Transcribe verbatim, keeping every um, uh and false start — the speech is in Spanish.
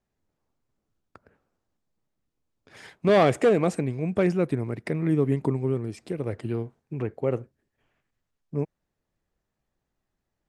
No, es que además en ningún país latinoamericano le ha ido bien con un gobierno de izquierda, que yo recuerde, ¿no?